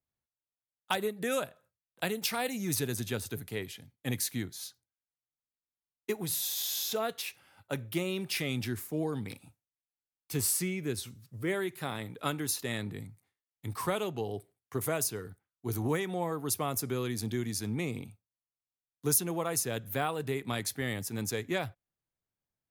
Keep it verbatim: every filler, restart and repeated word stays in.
I didn't do it. I didn't try to use it as a justification, an excuse. It was such a game changer for me to see this very kind, understanding, incredible professor with way more responsibilities and duties than me listen to what I said, validate my experience, and then say, yeah,